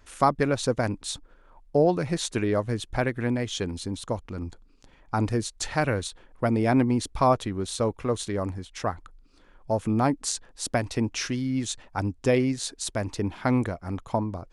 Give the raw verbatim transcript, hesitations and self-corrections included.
fabulous events, all the history of his peregrinations in Scotland, and his terrors when the enemy's party was so closely on his track, of nights spent in trees and days spent in hunger and combat.